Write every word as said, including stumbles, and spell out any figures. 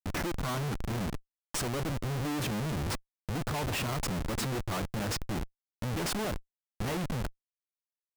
True crime with me. Celebrity interviews or news. We call the shots on what's in your podcast feed. And guess what?